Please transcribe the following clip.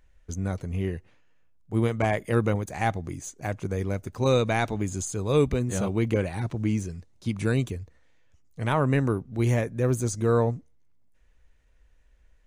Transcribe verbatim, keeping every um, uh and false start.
There's nothing here. We went back. Everybody went to Applebee's after they left the club. Applebee's is still open, yep. so we go to Applebee's and keep drinking. And I remember we had there was this girl.